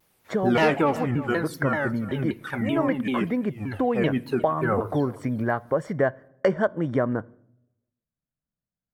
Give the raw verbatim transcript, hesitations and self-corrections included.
ꯏꯟꯁꯨꯔꯦꯟꯁ ꯀꯝꯄꯅꯤꯗꯒꯤ ꯅꯨꯃꯤꯠ ꯈꯨꯗꯤꯡꯒꯤ ꯇꯣꯏꯅ ꯄꯥꯡꯕ ꯀꯣꯜꯁꯤꯡ ꯂꯥꯛꯄ ꯑꯁꯤꯗ ꯑꯩꯍꯥꯛꯅ ꯌꯥꯝꯅ